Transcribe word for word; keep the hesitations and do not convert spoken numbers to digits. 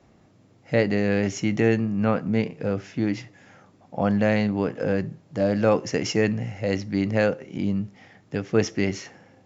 had the accident not made a fuss online would a dialogue session has been held in the first place